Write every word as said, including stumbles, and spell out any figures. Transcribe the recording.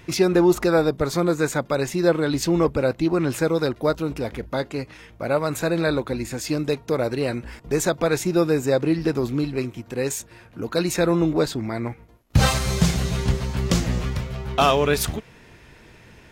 La Misión de Búsqueda de Personas Desaparecidas realizó un operativo en el Cerro del Cuatro en Tlaquepaque para avanzar en la localización de Héctor Adrián, desaparecido desde abril de dos mil veintitrés. Localizaron un hueso humano. Ahora escucha.